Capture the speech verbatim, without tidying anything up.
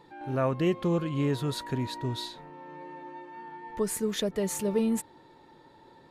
Laudetur Jesus Christus. Poslušate slovenski